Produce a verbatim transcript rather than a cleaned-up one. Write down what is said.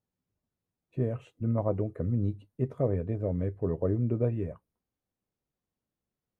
Thiersch demeura donc à Munich et travailla désormais pour le royaume de Bavière.